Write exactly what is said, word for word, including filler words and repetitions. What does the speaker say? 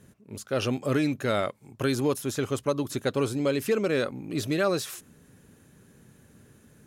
скажем, рынка производства сельхозпродукции, которой занимали фермеры, измерялась в